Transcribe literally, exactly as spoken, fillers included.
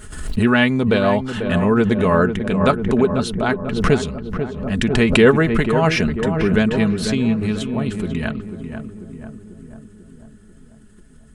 He rang the bell and ordered the guard to conduct the witness back to prison and to take every precaution to prevent him seeing his wife again.